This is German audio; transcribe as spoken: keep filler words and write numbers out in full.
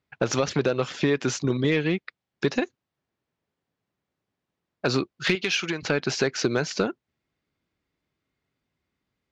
Also was mir da noch fehlt, ist Numerik. Bitte? Also Regelstudienzeit ist sechs Semester.